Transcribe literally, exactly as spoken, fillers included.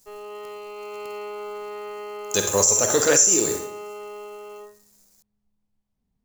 Ты просто такой красивый.